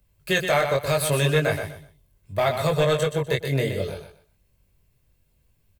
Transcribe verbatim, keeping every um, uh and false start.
କେ ତା କଥା ଶୁଣିଲେ ନାହିଁ, ବାଘ ବରଜକୁ ଟେକି ନେଇଗଲା।